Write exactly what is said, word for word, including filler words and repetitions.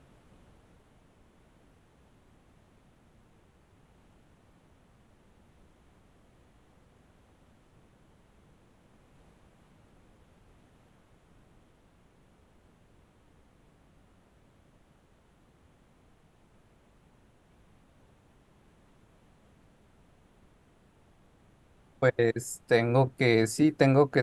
Pues tengo que, sí, tengo que